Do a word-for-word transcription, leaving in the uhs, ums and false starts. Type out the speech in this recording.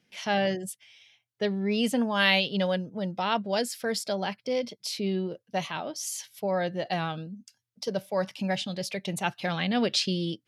because the reason why, you know, when, when Bob was first elected to the House for the, um, to the fourth congressional district in South Carolina, which he